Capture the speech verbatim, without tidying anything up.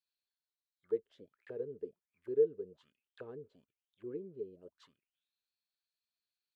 வெட்சி கரந்தை விரல் வஞ்சி காஞ்சி யுழிஞை நொச்சி